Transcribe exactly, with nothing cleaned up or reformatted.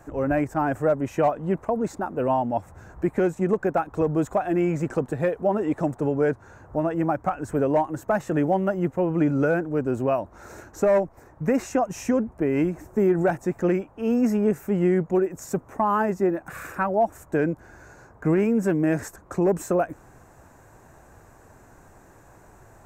or an eight iron for every shot, you'd probably snap their arm off, because you'd look at that club as quite an easy club to hit, one that you're comfortable with, one that you might practice with a lot, and especially one that you probably learnt with as well. So this shot should be theoretically easier for you, but it's surprising how often greens are missed, club select